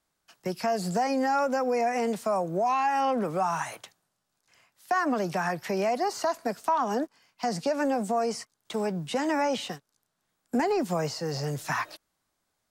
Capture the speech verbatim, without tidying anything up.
because they know that we are in for a wild ride. Family Guide creator Seth MacFarlane has given a voice to a generation. Many voices, in fact.